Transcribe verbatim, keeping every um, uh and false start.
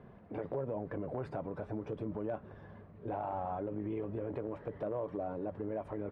Recuerdo, aunque me cuesta, porque hace mucho tiempo ya, la, lo viví obviamente como espectador, la, la primera Final